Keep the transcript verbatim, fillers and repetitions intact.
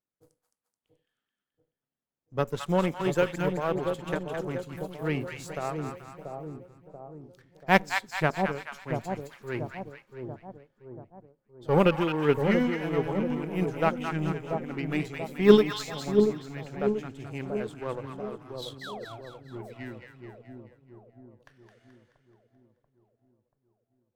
But this morning, please open your Bibles to chapter twenty-three to start with. Acts chapter twenty-three. So I want to do a review, and I want to do an introduction. We're going to be meeting Felix. I want to do an introduction to him as well as review.